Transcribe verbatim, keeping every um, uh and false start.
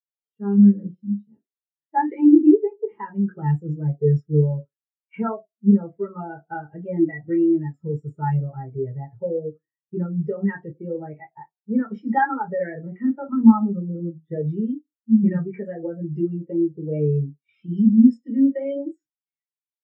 strong relationships. Doctor Amy, do you think that having classes like this will help, you know, from a, a again, that bringing in that whole societal idea, that whole, you know, you don't have to feel like, I, I, you know, she's gotten a lot better at it, but I kind of felt my mom was a little judgy, mm-hmm. you know, because I wasn't doing things the way she used to do things.